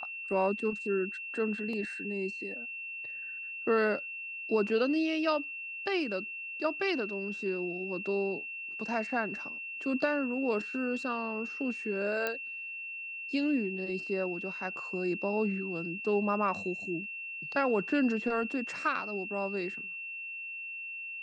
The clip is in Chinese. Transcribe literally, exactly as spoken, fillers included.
主要就是政治历史那些，就是我觉得那些要背的要背的东西我，我都不太擅长。就但是如果是像数学、英语那些，我就还可以，包括语文都马马虎虎。但是我政治圈最差的，我不知道为什么。